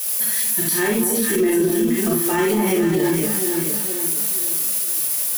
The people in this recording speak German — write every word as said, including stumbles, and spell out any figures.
verteilt sich die Melodie auf beide Hände.